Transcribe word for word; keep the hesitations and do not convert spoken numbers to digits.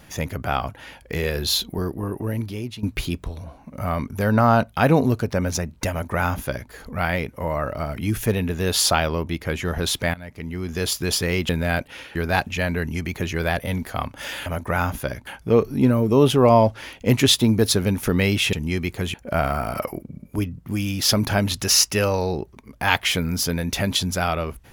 think about is we're we're, we're engaging people. Um, they're not. I don't look at them as a demographic, right? Or uh, you fit into this silo because you're Hispanic and you this this age and that you're that gender and you because you're that income demographic. Though, you know, those are all interesting bits of information. You because uh, we we sometimes distill actions and intentions out of